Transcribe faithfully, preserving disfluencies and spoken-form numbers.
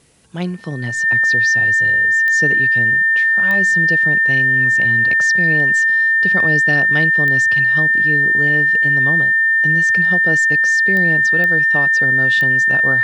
mindfulness exercises so that you can try some different things and experience different ways that mindfulness can help you live in the moment. And this can help us experience whatever thoughts or emotions that we're